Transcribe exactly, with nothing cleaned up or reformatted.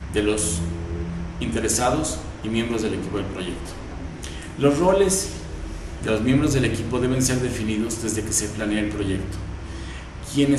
de los interesados y miembros del equipo del proyecto. Los roles de los miembros del equipo deben ser definidos desde que se planea el proyecto. Quienes